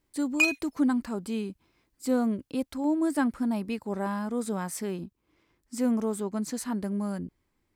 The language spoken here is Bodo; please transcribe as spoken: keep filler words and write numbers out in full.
जोबोद दुखुनांथाव दि जों एथ' मोजां फोनाय बेगरा रज'आसै। जों रज'गोनसो सानदोंमोन।